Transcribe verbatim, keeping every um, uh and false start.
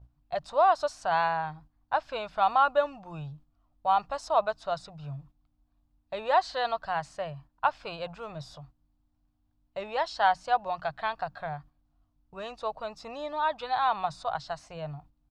Eto aso saa afen frama bembui wan pese obeto aso biom. Awia hye no ka se afe eduru me so. Awia hye ase abon kakran kakra. We nto kwantuni no adwene amaso ahyase no.